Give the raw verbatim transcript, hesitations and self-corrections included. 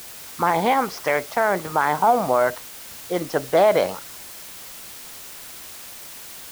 My hamster turned my homework into bedding.